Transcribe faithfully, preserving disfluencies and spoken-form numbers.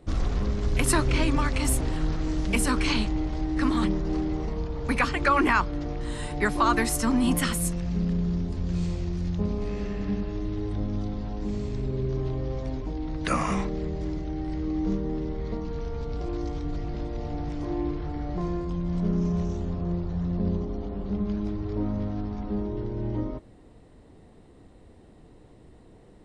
It's okay, Marcus. It's okay. Come on. We gotta go now. Your father still needs us.